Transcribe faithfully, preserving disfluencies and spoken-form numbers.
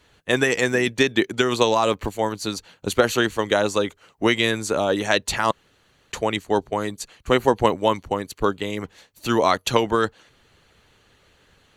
And they and they did. Do, there was a lot of performances, especially from guys like Wiggins. Uh, you had Talent, twenty-four points, twenty-four point one points per game through October.